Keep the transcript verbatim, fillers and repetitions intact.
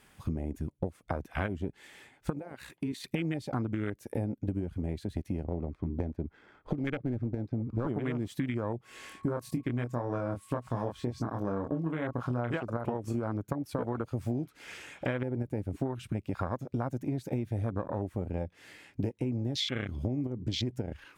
gemeente of uit Huizen. Vandaag is Eemnes aan de beurt en de burgemeester zit hier, Roland van Bentum. Goedemiddag meneer van Bentum, welkom in de studio. U had stiekem net al uh, vlak voor half zes naar alle onderwerpen geluisterd ja, waarover u aan de tand zou ja. worden gevoeld. Uh, we hebben net even een voorgesprekje gehad. Laat het eerst even hebben over uh, de Eemnesser hondenbezitter